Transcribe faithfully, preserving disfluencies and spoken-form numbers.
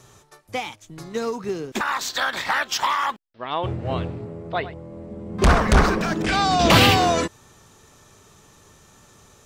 That's no good. Bastard hedgehog! Round one. Fight.